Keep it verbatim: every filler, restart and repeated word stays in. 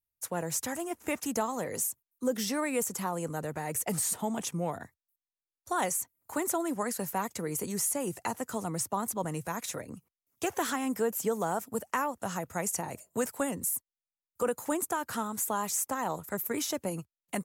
sweater starting at fifty dollars, luxurious Italian leather bags, and so much more. Plus, Quince only works with factories that use safe, ethical, and responsible manufacturing. Get the high-end goods you'll love without the high price tag with Quince. Go to quince.com slash style for free shipping and